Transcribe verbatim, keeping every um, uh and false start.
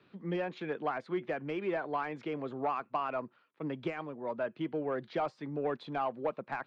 mentioned it last week that maybe that Lions game was rock bottom from the gambling world, that people were adjusting more to now what the Packers